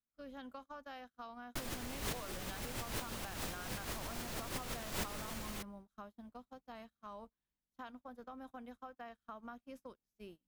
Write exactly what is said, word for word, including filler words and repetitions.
คือฉันก็เข้าใจเขาไงคือฉันไม่โกรธเลยนะที่เขาทำแบบนั้นนะเพราะว่าฉันก็เข้าใจเขาเรามองในมุมเขาฉันก็เข้าใจเขาฉันควรจะต้องเป็นคนที่เข้าใจเขามากที่สุดสิ